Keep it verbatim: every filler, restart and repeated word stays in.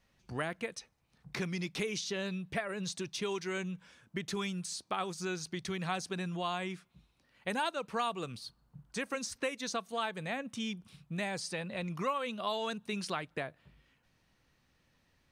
bracket, communication, parents to children, between spouses, between husband and wife, and other problems, different stages of life and empty nest and, and growing old and things like that.